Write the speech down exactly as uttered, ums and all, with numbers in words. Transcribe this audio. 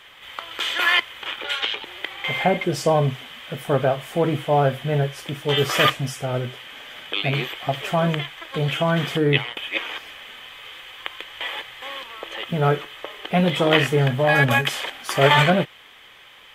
I've had this on for about forty-five minutes before this session started, and I've trying, been trying to, you know, energize the environment. So I'm going to